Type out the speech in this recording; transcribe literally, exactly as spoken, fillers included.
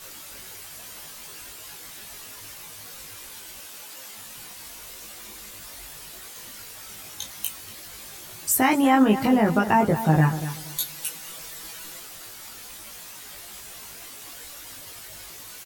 Saniya mai kalar baƙa da fara.